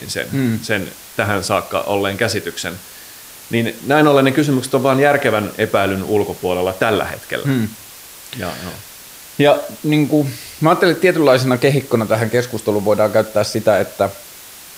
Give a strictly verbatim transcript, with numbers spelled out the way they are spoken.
sen, mm. sen tähän saakka olleen käsityksen. Niin näin ollen ne kysymykset on vaan järkevän epäilyn ulkopuolella tällä hetkellä. Mm. Ja, no. ja niin kuin, mä ajattelin, että tietynlaisena kehikkona tähän keskusteluun voidaan käyttää sitä, että